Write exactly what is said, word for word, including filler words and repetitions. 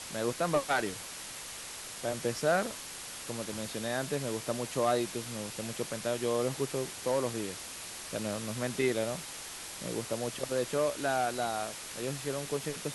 Me gustan varios. Para empezar, como te mencioné antes, me gusta mucho Aditus, me gusta mucho Pentado. Yo lo escucho todos los días. O sea, no, no es mentira, ¿no? Me gusta mucho. De hecho, la, la, ellos hicieron un concierto